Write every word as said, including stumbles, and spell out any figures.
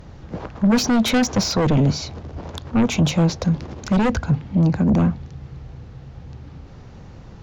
Мы с ней часто ссорились. Очень часто. Редко, никогда.